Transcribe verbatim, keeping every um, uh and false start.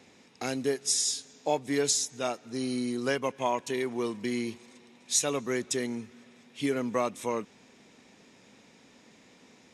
And it's obvious that the Labour Party will be celebrating here in Bradford